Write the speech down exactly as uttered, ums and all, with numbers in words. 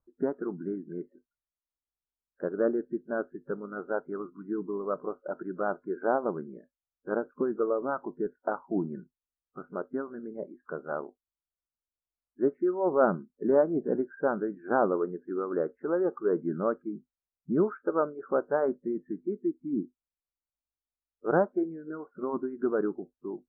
пять рублей в месяц. Когда лет пятнадцать тому назад я возбудил был вопрос о прибавке жалования, городской голова, купец Ахунин, посмотрел на меня и сказал: «Для чего вам, Леонид Александрович, жалование прибавлять? Человек вы одинокий. Неужто вам не хватает тридцати пяти?» Врать я не умел сроду и говорю купцу: